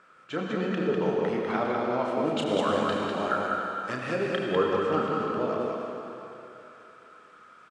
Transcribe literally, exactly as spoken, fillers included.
Jumping into the boat, he paddled off once more into the water and headed toward the front of the bluff.